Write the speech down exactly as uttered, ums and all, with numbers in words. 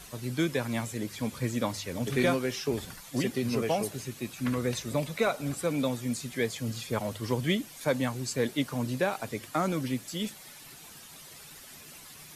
des deux dernières élections présidentielles. En tout cas, c'était une mauvaise chose. Oui, c'était une je mauvaise pense chose. que c'était une mauvaise chose. En tout cas, nous sommes dans une situation différente aujourd'hui. Fabien Roussel est candidat avec un objectif,